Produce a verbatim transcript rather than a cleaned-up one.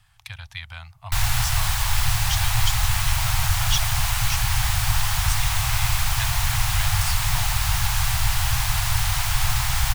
keretében, amely ez a stílusnak támogatásával valósul. Az